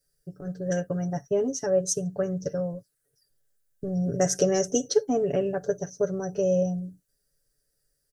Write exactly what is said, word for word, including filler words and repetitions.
con tus recomendaciones, a ver si encuentro mm, las que me has dicho en, en la plataforma que,